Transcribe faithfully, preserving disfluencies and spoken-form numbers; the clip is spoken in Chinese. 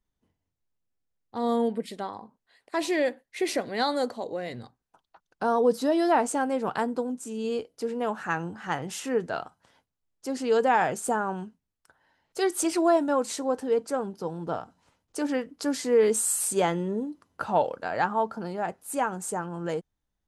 嗯，我不知道，它是是什么样的口味呢？呃，我觉得有点像那种安东鸡，就是那种韩韩式的，就是有点像，就是其实我也没有吃过特别正宗的，就是就是咸口的，然后可能有点酱香类。